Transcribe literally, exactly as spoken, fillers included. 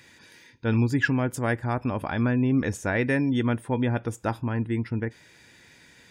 dann muss ich schon mal zwei Karten auf einmal nehmen, es sei denn, jemand vor mir hat das Dach meinetwegen schon weg.